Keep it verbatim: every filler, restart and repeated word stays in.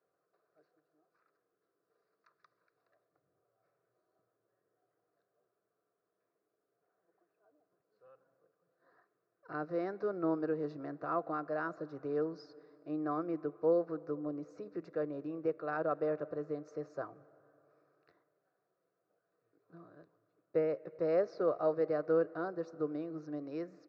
Questions from us? Havendo número regimental, com a graça de Deus, em nome do povo do município de Carneirinho, declaro aberta a presente sessão. Peço ao vereador Anderson Domingos Menezes